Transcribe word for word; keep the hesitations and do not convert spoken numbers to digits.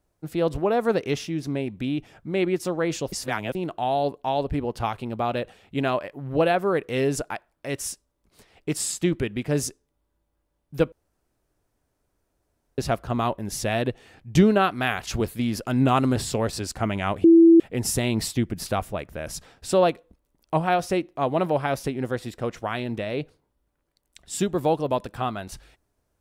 Fields, whatever the issues may be, maybe it's a racial thing. I've seen all all the people talking about it. You know, whatever it is, I, it's it's stupid because the have come out and said do not match with these anonymous sources coming out and saying stupid stuff like this. So like Ohio State, uh, one of Ohio State University's coach, Ryan Day, super vocal about the comments.